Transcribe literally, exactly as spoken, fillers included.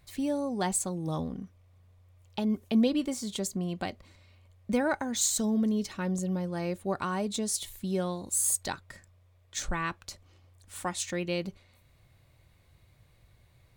feel less alone. And and maybe this is just me, but there are so many times in my life where I just feel stuck, trapped, frustrated.